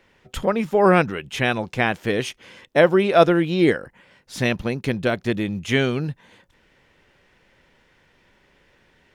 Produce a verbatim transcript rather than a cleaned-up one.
twenty-four hundred channel catfish every other year. Sampling conducted in June